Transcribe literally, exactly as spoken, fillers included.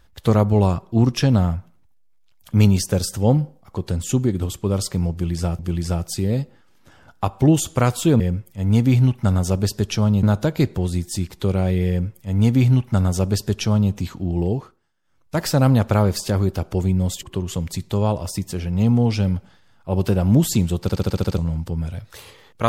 ktorá bola určená ministerstvom, ako ten subjekt hospodárskej mobilizácie, a plus pracujeme nevyhnutná na zabezpečovanie na takej pozícii, ktorá je nevyhnutná na zabezpečovanie tých úloh, tak sa na mňa práve vzťahuje tá povinnosť, ktorú som citoval, a síce, že nemôžem, alebo teda musím zotrvať v pomere.